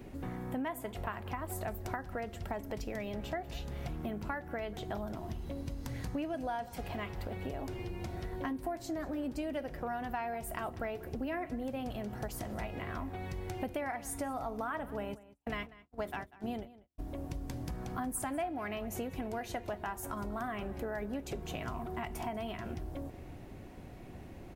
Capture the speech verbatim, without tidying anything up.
the Message podcast of Park Ridge Presbyterian Church in Park Ridge, Illinois. We would love to connect with you. Unfortunately, due to the coronavirus outbreak, we aren't meeting in person right now, but there are still a lot of ways to connect with our community. On Sunday mornings, you can worship with us online through our YouTube channel at ten a.m.